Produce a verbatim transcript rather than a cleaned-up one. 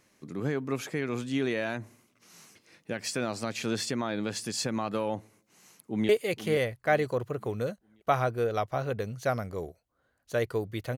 Druhý obrovský rozdíl je, jak jste naznačili s těma investicema do umělé. एखे कारिकरफोरखौनो बाहागो लाफा होदों जानांगौ, जायखौ बिथां